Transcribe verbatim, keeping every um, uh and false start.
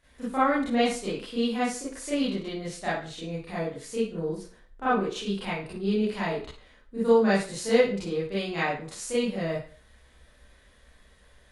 The foreign domestic, he has succeeded in establishing a code of signals by which he can communicate, with almost a certainty of being able to see her.